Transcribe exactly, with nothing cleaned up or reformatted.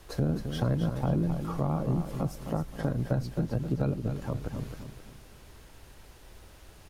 China Thailand Kra Infrastructure Investment and Development Company.